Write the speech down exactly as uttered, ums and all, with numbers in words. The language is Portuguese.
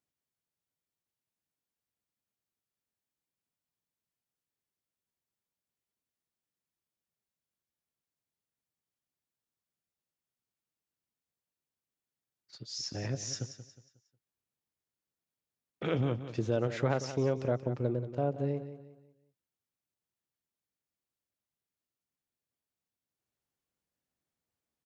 Sucesso. Fizeram um churrasquinho pra complementar daí.